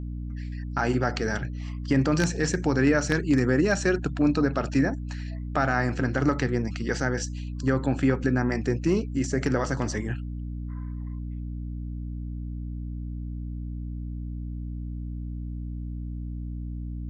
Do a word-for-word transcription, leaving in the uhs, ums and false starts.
Ahí va a quedar. Y entonces ese podría ser y debería ser tu punto de partida para enfrentar lo que viene, que ya sabes, yo confío plenamente en ti y sé que lo vas a conseguir.